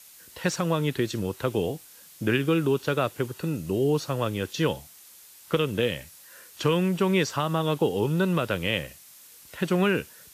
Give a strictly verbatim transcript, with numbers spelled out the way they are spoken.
태상황이 되지 못하고 늙을 노자가 앞에 붙은 노 상황이었지요. 그런데 정종이 사망하고 없는 마당에 태종을